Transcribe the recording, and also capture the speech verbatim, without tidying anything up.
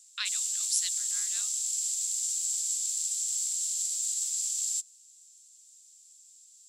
I don't know, said Bernardo.